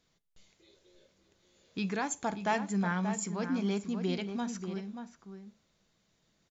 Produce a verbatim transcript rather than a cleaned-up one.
игра спартак динамо сегодня летний берег москвы